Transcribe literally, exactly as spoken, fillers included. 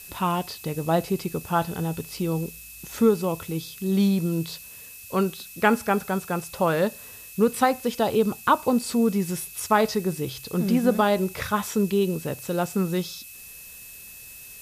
Part, der gewalttätige Part in einer Beziehung, fürsorglich, liebend und ganz, ganz, ganz, ganz toll. Nur zeigt sich da eben ab und zu dieses zweite Gesicht. Und mhm. diese beiden krassen Gegensätze lassen sich